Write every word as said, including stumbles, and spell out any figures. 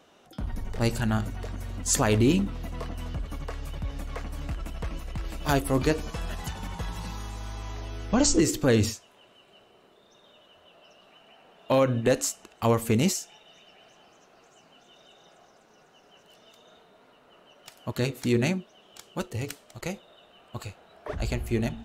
like kinda sliding. I forget. What is this place? Oh, that's our finish. Okay, view name. What the heck? Okay, okay. I can view name.